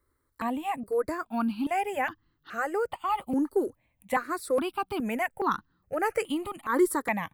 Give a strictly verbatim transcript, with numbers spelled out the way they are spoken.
ᱟᱞᱮᱭᱟᱜ ᱜᱚᱰᱟ ᱚᱱᱦᱮᱞᱟ ᱨᱮᱭᱟᱜ ᱦᱟᱞᱚᱛ ᱟᱨ ᱩᱱᱠᱩ ᱡᱟᱦᱟᱸ ᱥᱚᱲᱮ ᱠᱟᱛᱮ ᱢᱮᱱᱟᱜ ᱠᱚᱣᱟ ᱚᱱᱟᱛᱮ ᱤᱧ ᱫᱩᱧ ᱟᱹᱲᱤᱥ ᱟᱠᱟᱱᱟ ᱾